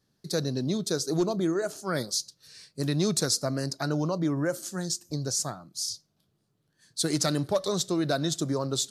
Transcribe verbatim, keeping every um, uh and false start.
in the New Testament. It will not be referenced in the New Testament, and it will not be referenced in the Psalms. So it's an important story that needs to be understood.